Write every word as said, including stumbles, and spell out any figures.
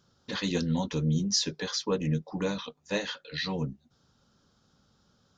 Le rayonnement domine se perçoit d'une couleur vert-jaune.